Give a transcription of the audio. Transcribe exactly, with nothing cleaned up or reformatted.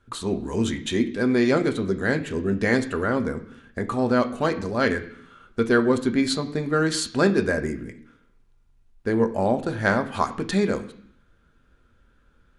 so rosy-cheeked, and the youngest of the grandchildren danced around them and called out, quite delighted, that there was to be something very splendid that evening. They were all to have hot potatoes.